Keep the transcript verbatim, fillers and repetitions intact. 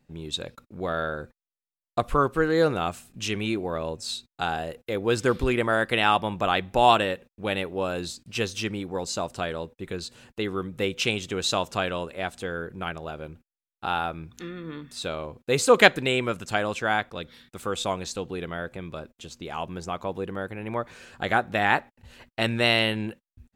music were, appropriately enough, Jimmy Eat World's. Uh, it was their Bleed American album, but I bought it when it was just Jimmy Eat World self-titled because they re- they changed it to a self-titled after nine eleven. Um, mm-hmm. So they still kept the name of the title track. Like the first song is still Bleed American, but just the album is not called Bleed American anymore. I got that. And then